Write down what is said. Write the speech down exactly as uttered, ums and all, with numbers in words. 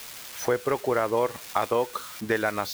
Fue procurador "ad hoc" de la Nación.